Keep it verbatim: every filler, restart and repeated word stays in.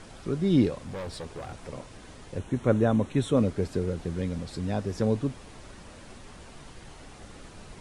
Dio, verso quattro. E qui parliamo chi sono queste ore che vengono segnate. Siamo tutti